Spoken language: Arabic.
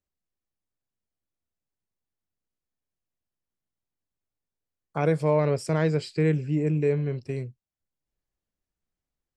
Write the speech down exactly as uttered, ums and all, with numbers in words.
عارف، اه انا بس انا عايز اشتري الفي ال ام ميتين.